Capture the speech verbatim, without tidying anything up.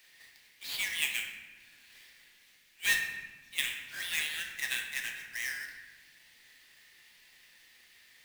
Here you go. When, you know, early on in a, in a career,